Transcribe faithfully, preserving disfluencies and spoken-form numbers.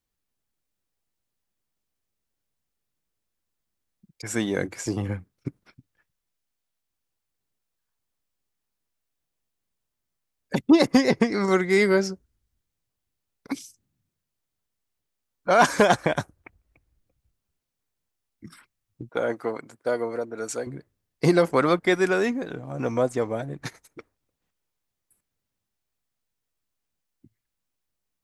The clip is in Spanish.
qué sé yo, qué sé yo. ¿Por qué digo eso? Te estaban co- te estaba comprando la sangre. ¿Y la forma que te lo dije? No, nomás llamar.